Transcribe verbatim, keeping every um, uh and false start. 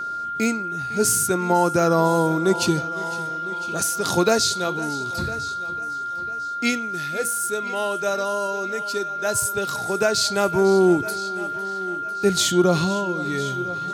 این حس مادرانه که دست خودش نبود، این حس مادرانه که دست خودش نبود، دلشوره های